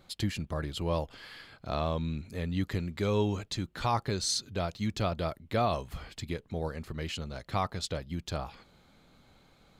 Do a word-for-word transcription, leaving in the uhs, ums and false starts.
Constitution Party as well. Um, and you can go to caucus dot utah dot gov to get more information on that, caucus dot utah